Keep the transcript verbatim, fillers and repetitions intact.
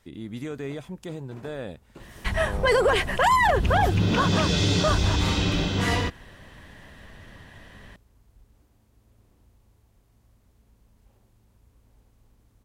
이 미디어데이 함께 했는데 어... 빨리 빨리. 아! 아! 아! 아!